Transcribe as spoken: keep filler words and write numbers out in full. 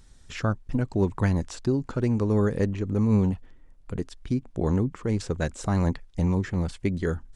a sharp pinnacle of granite still cutting the lower edge of the moon, but its peak bore no trace of that silent and motionless figure.